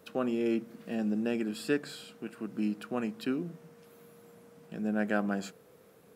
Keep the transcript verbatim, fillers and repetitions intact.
twenty-eight, and the negative six, which would be twenty-two. And then I got my